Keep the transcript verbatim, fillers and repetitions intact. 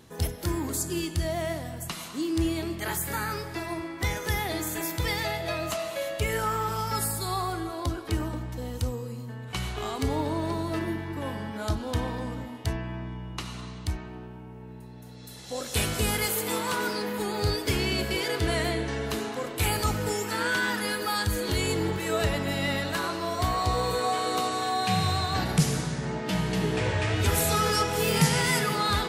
de tus ideas y mientras tanto te desesperas, yo solo yo te doy amor con amor. ¿Por qué quieres confundirme? ¿Por qué no jugar más limpio en el amor? Yo solo quiero amor.